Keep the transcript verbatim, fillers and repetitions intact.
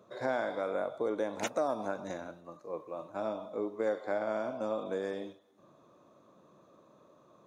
kha cả là bơi lên hát tan hả nhỉ nó thuộc lần hang ở về khá nó lên